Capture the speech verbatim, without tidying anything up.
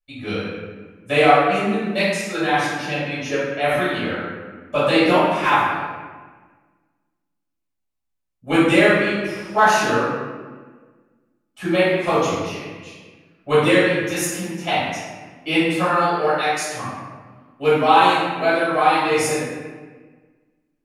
Be good. They are in the mix for the national championship every year, but they don't have it. Would there be pressure to make a coaching change? Would there be discontent, internal or external? Would Ryan, whether Ryan Day said,